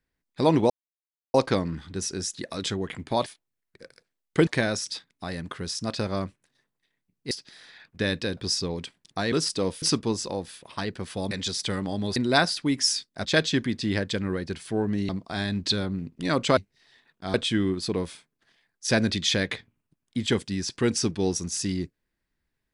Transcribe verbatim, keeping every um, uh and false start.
Hello and wel- welcome. This is the Ultra Working Pod Printcast. I am Chris Natterer. It's that episode. I have a list of principles of high performance and just term almost. In last week's uh, ChatGPT had generated for me um, and um, you know try uh, to sort of sanity check each of these principles and see